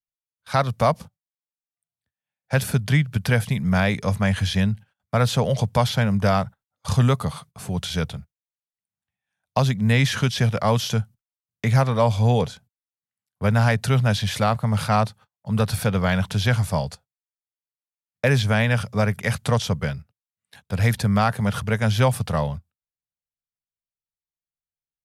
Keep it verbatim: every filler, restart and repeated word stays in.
Gaat het, pap? Het verdriet betreft niet mij of mijn gezin, maar het zou ongepast zijn om daar gelukkig voor te zetten. Als ik nee schud, zegt de oudste, ik had het al gehoord. Waarna hij terug naar zijn slaapkamer gaat, omdat er verder weinig te zeggen valt. Er is weinig waar ik echt trots op ben. Dat heeft te maken met gebrek aan zelfvertrouwen.